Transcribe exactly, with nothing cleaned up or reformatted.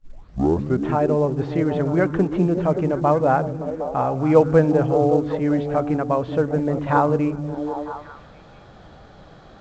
The title of the series, and we are continuing talking about that. Uh, we opened the whole series talking about servant mentality.